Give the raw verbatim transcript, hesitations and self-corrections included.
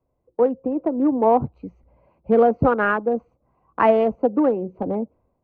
oitenta mil mortes relacionadas a essa doença, né?